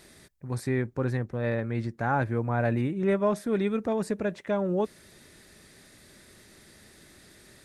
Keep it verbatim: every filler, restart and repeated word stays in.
Você, por exemplo, é meditar, ver o mar ali e levar o seu livro para você praticar um outro